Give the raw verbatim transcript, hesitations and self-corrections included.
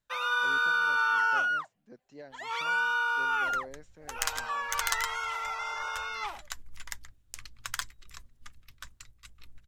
Habitan en las montañas de Tian Shan del noroeste de China.